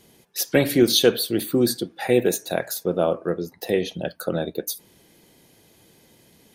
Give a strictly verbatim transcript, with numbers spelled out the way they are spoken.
Springfield ships refused to pay this tax without representation at Connecticut's.